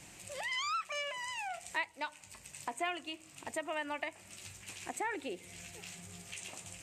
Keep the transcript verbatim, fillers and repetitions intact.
No അച്ഛാ വിളിക്ക്. അച്ഛൻ ഇപ്പോൾ വന്നോട്ടെ. അച്ഛാ വിളിക്ക്.